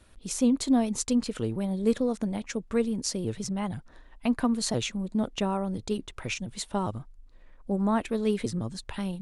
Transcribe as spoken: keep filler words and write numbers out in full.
He seemed to know instinctively when a little of the natural brilliancy of his manner and conversation would not jar on the deep depression of his father, or might relieve his mother's pain.